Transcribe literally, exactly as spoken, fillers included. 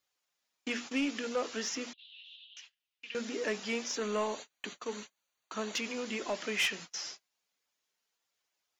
If we do not receive, it will be against the law to com- continue the operations.